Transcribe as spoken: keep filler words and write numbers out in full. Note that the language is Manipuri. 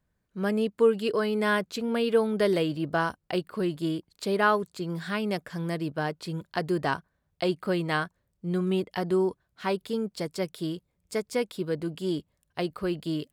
ꯃꯅꯤꯄꯨꯔꯒꯤ ꯑꯣꯏꯅ ꯆꯤꯡꯃꯩꯔꯣꯡꯗ ꯂꯩꯔꯤꯕ ꯑꯩꯈꯣꯏꯒꯤ ꯆꯩꯔꯥꯎ ꯆꯤꯡ ꯍꯥꯏꯅ ꯈꯪꯅꯔꯤꯕ ꯆꯤꯡ ꯑꯗꯨꯗ ꯑꯩꯈꯣꯏꯅ ꯅꯨꯃꯤꯠ ꯑꯗꯨ ꯍꯥꯏꯀꯤꯡ ꯆꯠꯆꯈꯤ, ꯆꯠꯆꯈꯤꯕꯗꯨꯒꯤ ꯑꯩꯈꯣꯏꯒꯤ